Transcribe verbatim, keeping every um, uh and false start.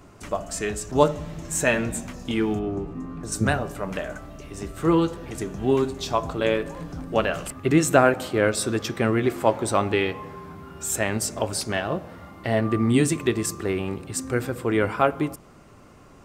boxes. What scents you smell from there? Is it fruit? Is it wood? Chocolate? What else? It is dark here so that you can really focus on the sense of smell, and the music that is playing is perfect for your heartbeat.